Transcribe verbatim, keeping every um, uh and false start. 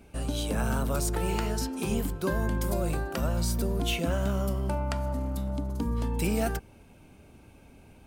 Я воскрес и в дом твой постучал. Ты от